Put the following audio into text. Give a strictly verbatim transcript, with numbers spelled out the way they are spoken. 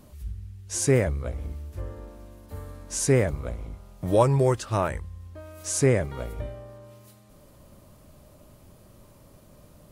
serre, serre. One more time. Serre.